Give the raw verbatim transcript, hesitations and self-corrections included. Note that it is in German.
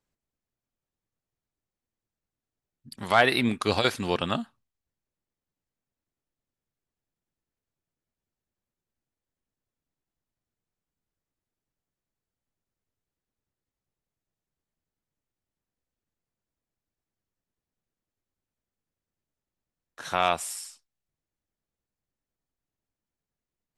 Weil ihm geholfen wurde, ne? Krass.